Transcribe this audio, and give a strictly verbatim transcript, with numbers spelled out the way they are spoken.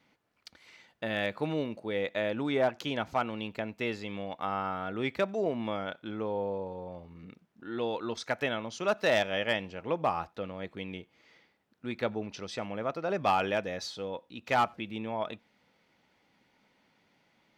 Ehm, comunque, ehm, lui e Archina fanno un incantesimo a Lui-Kaboom, lo mhmm, lo lo scatenano sulla Terra, i Ranger lo battono e quindi Lui-Kaboom ce lo siamo levato dalle balle, adesso i capi di nuo